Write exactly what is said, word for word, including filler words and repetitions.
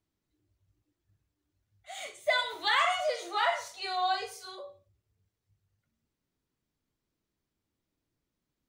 São várias as vozes que ouço.